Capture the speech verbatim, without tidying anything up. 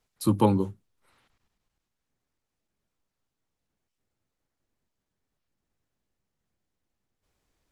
supongo.